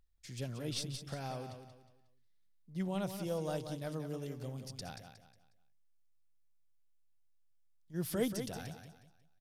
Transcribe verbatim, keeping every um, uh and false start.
Your generation's proud. You want to feel like you never really are going to die. You're afraid to die.